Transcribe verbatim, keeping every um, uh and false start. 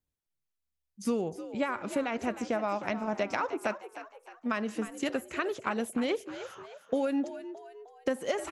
So, ja, vielleicht hat sich aber auch einfach der Glaubenssatz manifestiert, das kann ich alles nicht. Und das ist